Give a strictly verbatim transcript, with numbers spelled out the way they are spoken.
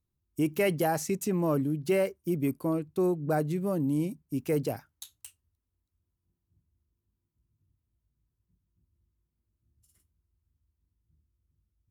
Ìkẹjà City Mall jẹ́ ibì kan tó gbajúmọ̀ ní Ìkẹjà.